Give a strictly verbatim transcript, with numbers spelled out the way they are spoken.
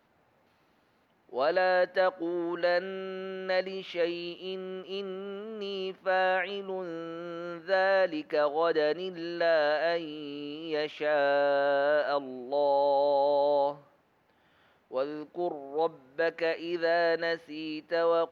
ولا تقولن لشيء إني فاعل ذلك غدا إلا أن يشاء الله واذكر ربك إذا نسيت وقل